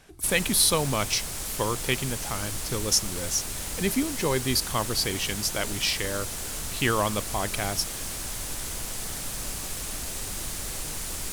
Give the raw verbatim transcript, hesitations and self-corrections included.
Thank you so much for taking the time to listen to this. And if you enjoyed these conversations that we share here on the podcast,